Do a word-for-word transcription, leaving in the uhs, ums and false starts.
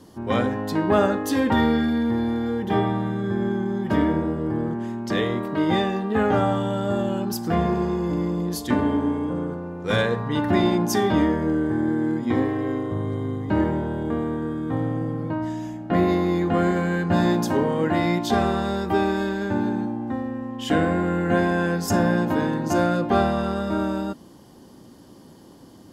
What do you want to do, do, do? Take me in your arms, please do. Let me cling to you, you, you. We were meant for each other, sure as heavens above.